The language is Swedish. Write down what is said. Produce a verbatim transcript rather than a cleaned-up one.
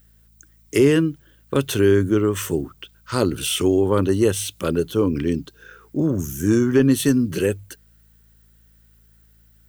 En var trög ur fot, halvsovande, gäspande, tunglynt, ovulen i sin drätt.